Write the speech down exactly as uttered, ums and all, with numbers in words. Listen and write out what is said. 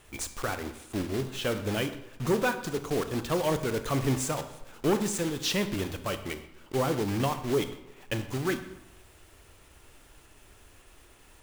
"Prating fool," shouted the knight. "Go back to the court and tell Arthur to come himself, or to send a champion to fight me, or I will not wait." And great